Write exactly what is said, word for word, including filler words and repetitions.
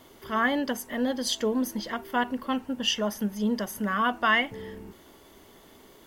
Freien das Ende des Sturmes nicht abwarten konnten, beschlossen sie, das nahe bei